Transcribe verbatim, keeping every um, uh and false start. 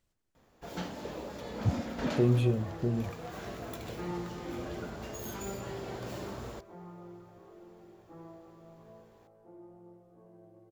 Entendi, entendi.